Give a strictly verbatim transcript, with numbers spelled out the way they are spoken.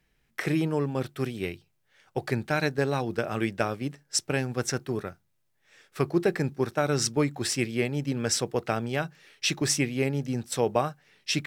Crinul mărturiei, o cântare de laudă a lui David spre învățătură, făcută când purta război cu sirienii din Mesopotamia și cu sirienii din Țoba și